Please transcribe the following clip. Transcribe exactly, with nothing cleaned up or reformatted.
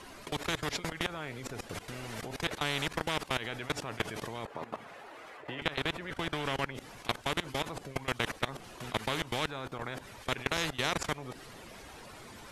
ਉੱਥੇ social media ਦਾ ਆਏ ਨਹੀਂ ਸਿਸਟਮ, ਉੱਥੇ ਆਏ ਨਹੀਂ ਪ੍ਰਭਾਵ ਪਾਏਗਾ ਜਿਵੇਂ ਸਾਡੇ 'ਤੇ ਪ੍ਰਭਾਵ ਪਾਉਂਦਾ। ਠੀਕ ਹੈ, ਇਹਦੇ 'ਚ ਵੀ ਕੋਈ ਦੋ ਰਾਵਾਂ ਨਹੀਂ। ਆਪਾਂ ਵੀ ਬਹੁਤ ਫੋਨ ਅਡਿਕਟ ਆ, ਆਪਾਂ ਵੀ ਬਹੁਤ ਜ਼ਿਆਦਾ ਚਲਾਉਣੇ ਆ, ਪਰ ਜਿਹੜਾ ਇਹ ਯਾਰ ਸਾਨੂੰ